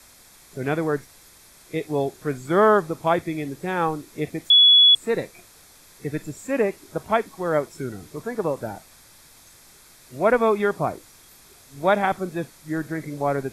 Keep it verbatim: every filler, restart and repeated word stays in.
So in other words, it will preserve the piping in the town if it's acidic. If it's acidic, the pipes wear out sooner. So think about that. What about your pipes? What happens if you're drinking water that's